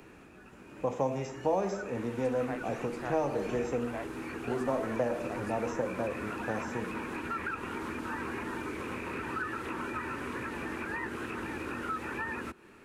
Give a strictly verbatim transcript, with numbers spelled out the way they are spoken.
But from his voice and lineament, I could tell that Jason would not let another setback impress him.